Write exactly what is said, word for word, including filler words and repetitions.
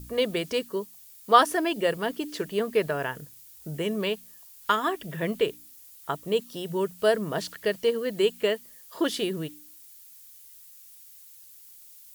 اپنے بیٹے کو موسم گرما کی چھٹیوں کے دوران دن میں آٹھ گھنٹے اپنے کی بورڈ پر مشق کرتے ہوئے دیکھ کر خوشی ہوئی۔